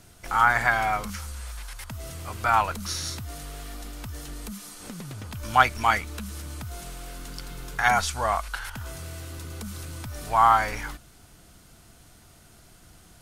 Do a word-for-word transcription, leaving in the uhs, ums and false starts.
I have a Balix, Mike Mike, Ass Rock, Y